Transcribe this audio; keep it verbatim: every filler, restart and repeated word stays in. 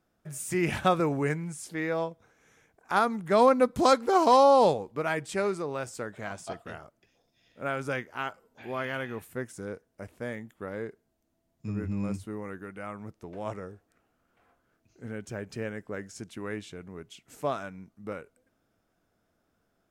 See how the winds feel. I'm going to plug the hole, but I chose a less sarcastic route. And I was like, I, well, I got to go fix it, I think, right? Mm-hmm. Unless we want to go down with the water in a Titanic-like situation, which fun, but